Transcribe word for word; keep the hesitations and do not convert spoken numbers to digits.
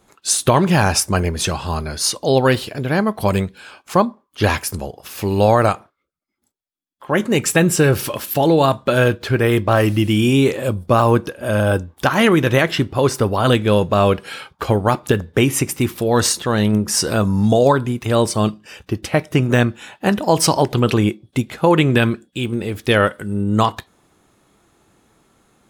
Stormcast, my name is Johannes Ulrich and today I'm recording from Jacksonville, Florida. Great and extensive follow-up uh, today by Didier about a diary that he actually posted a while ago about corrupted base sixty-four strings, uh, more details on detecting them and also ultimately decoding them even if they're not